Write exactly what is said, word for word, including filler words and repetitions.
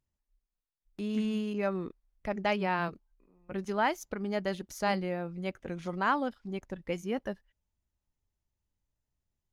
И когда я родилась, про меня даже писали в некоторых журналах, в некоторых газетах.